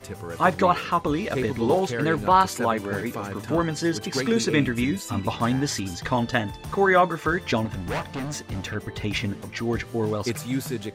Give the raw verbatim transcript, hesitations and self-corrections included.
I've got Happily a Bit Lost in their vast library of performances, exclusive interviews, and behind-the-scenes content. Choreographer Jonathan Watkins' interpretation of George Orwell's its usage